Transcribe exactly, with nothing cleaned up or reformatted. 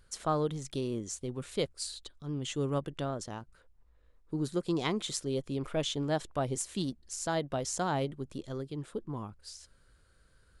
followed his gaze. They were fixed on Monsieur Robert Darzac, who was looking anxiously at the impression left by his feet side by side with the elegant footmarks.